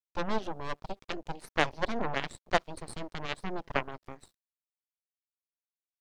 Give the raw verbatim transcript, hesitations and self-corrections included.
Tema geomètric amb cristalls granulars de fins a centenars de micròmetres.